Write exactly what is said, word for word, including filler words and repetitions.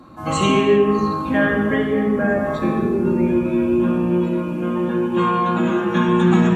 Tears can bring it back to me.